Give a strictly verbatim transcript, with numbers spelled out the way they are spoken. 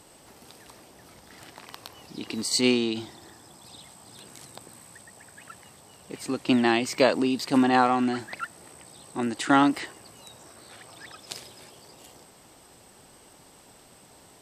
You can see it's looking nice. Got leaves coming out on the on the trunk.